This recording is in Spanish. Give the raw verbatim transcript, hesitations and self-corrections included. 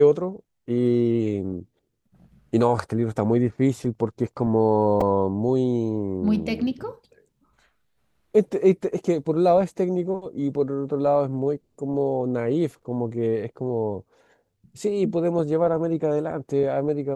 otro. Y, y no, este libro está muy difícil porque es como ¿Muy muy... técnico? Este- este- es que por un lado es técnico y por otro lado es muy como naif, como que es como, sí, podemos llevar a América adelante, América